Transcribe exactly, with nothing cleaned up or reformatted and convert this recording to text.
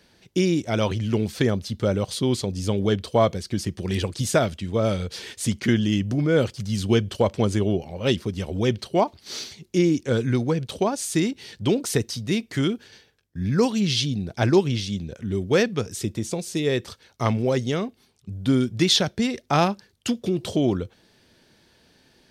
Et alors, ils l'ont fait un petit peu à leur sauce en disant Web trois parce que c'est pour les gens qui savent, tu vois. Euh, c'est que les boomers qui disent Web trois point zéro. En vrai, il faut dire Web trois. Et euh, le Web trois, c'est donc cette idée que l'origine, à l'origine, le Web, c'était censé être un moyen de, d'échapper à tout contrôle